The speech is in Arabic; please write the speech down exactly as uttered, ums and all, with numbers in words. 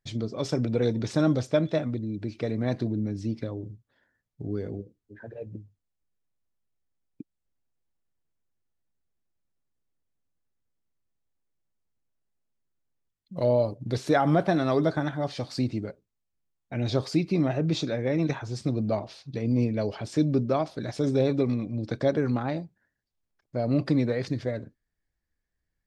مش بتأثر بالدرجة دي، بس انا بستمتع بال- بالكلمات وبالمزيكا و... و... والحاجات دي. اه بس عامة انا اقول لك انا حاجة في شخصيتي بقى. انا شخصيتي ما بحبش الاغاني اللي حسسني بالضعف، لاني لو حسيت بالضعف الاحساس ده هيفضل م- متكرر معايا، فممكن يضعفني فعلا.